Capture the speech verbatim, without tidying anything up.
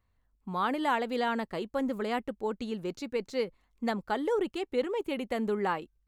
மாநில அளவிலான கைப்பந்து விளையாட்டுப் போட்டியில் வெற்றி பெற்று நம் கல்லூரிக்கே பெருமை தேடித் தந்துள்ளாய்.